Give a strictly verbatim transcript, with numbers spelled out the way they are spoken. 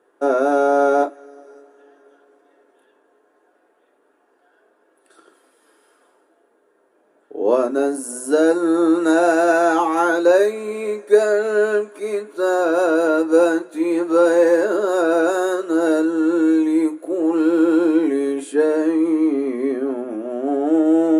ونزلنا عليك الكتاب بيانا لكل شيء